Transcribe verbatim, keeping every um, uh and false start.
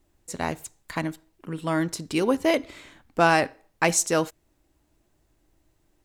that I've kind of learned to deal with it, but I still